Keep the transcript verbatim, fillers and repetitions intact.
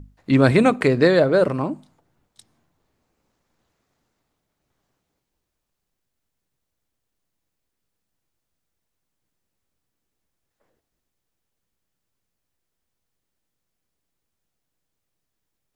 Imagino que debe haber, ¿no?